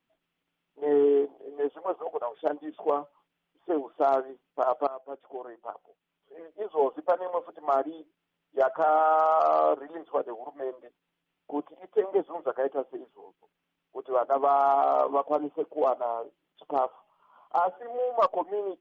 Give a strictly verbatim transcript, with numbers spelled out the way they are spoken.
nezvimwe zvinogona kushandiswa seusavi pachikoro ipapo. Izvozvi pane imwe futi mari yakarilinswa nehurumende kuti itenge zvinhu zvakaita seizvozvo kuti vana vakwanise kuwana chikafu. Asi mumakomuniti